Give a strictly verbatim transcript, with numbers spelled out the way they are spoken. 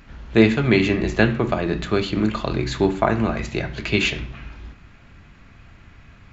The information is then provided to our human colleagues who will finalize the application.